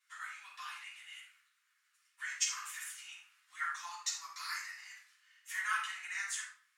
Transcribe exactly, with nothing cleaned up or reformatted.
Are you abiding in him? Read John fifteen. We are called to abide in him. If you're not getting an answer,